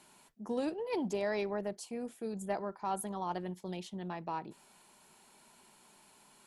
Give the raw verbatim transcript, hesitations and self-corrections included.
Gluten and dairy were the two foods that were causing a lot of inflammation in my body.